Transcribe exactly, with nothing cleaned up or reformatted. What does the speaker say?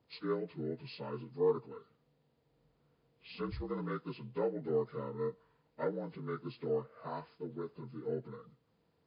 scale tool to size it vertically. Since we're going to make this a double door cabinet, I want to make this door half the width of the opening.